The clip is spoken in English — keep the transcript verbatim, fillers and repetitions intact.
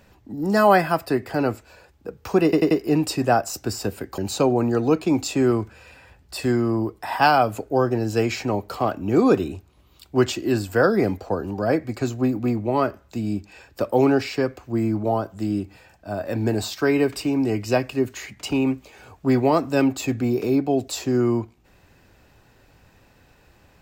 Now I have to kind of put it into that specific. And so when you're looking to to have organizational continuity, which is very important, right? Because we, we want the the ownership, we want the uh, administrative team, the executive tr- team, we want them to be able to